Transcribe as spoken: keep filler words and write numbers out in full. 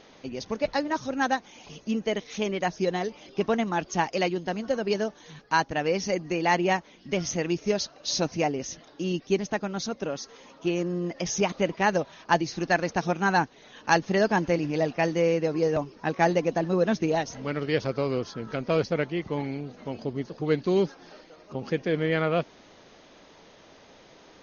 Porque hay una jornada intergeneracional que pone en marcha el Ayuntamiento de Oviedo a través del área de servicios sociales. ¿Y quién está con nosotros? ¿Quién se ha acercado a disfrutar de esta jornada? Alfredo Cantelli, el alcalde de Oviedo. Alcalde, ¿qué tal? Muy buenos días. Buenos días a todos. Encantado de estar aquí con, con juventud, con gente de mediana edad.